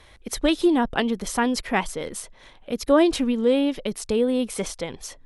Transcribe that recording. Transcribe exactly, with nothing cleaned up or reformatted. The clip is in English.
It's waking up under the sun's caresses. It's going to relive its daily existence.